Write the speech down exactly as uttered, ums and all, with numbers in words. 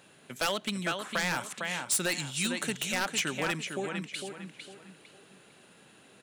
developing, developing your craft, craft so that you so that could you capture, could capture what important people